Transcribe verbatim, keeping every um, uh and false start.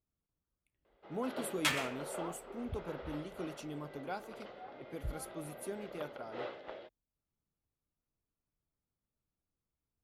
Molti suoi brani sono spunto per pellicole cinematografiche e per trasposizioni teatrali.